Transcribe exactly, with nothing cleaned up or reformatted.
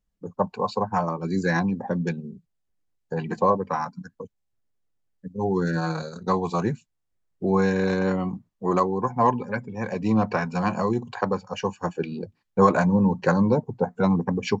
فبتبقى صراحة لذيذة يعني. بحب ال- الجيتار بتاع تامر حسني. جو جو ظريف. و... ولو رحنا برضو الآلات اللي هي القديمة بتاعت زمان قوي، كنت حابب أشوفها في ال- اللي هو القانون والكلام ده. كنت فعلا بحب أشوف